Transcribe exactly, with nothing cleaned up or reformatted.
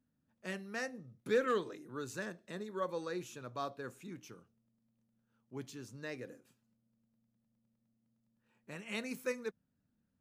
And men bitterly resent any revelation about their future, which is negative. And anything that